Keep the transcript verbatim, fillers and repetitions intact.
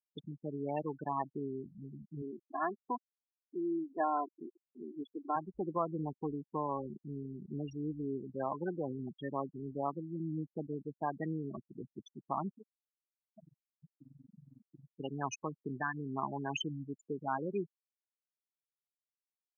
počne karijeru gradi u inostranstvu i da više dvadeset godina koliko ne živi u Beogradu, ali inače rođen u Beogradu, nikada do sada nije imao turistički kontakt. Srednjoškolskim danima u našoj muzičkoj galeriji